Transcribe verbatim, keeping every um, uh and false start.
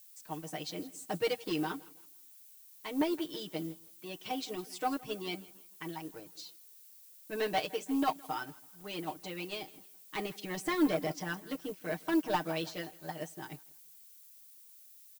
conversations, a bit of humour, and maybe even the occasional strong opinion and language. Remember, if it's not fun, we're not doing it. And if you're a sound editor looking for a fun collaboration, let us know.